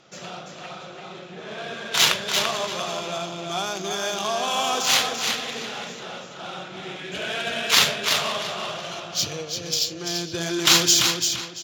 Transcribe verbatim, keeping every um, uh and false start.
چشم دل گوش